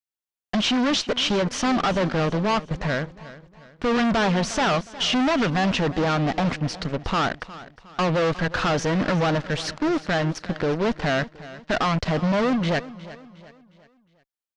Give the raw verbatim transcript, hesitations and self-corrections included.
and she wished that she had some other girl to walk with her, for when by herself she never ventured beyond the entrance to the park, although if her cousin or one of her school friends could go with her, her aunt had no objection.